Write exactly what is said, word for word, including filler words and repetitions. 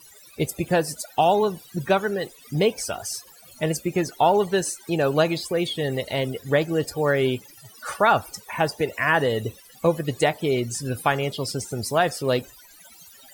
It's because it's all of the government makes us. And it's because all of this, you know, legislation and regulatory cruft has been added over the decades of the financial system's life. So, like,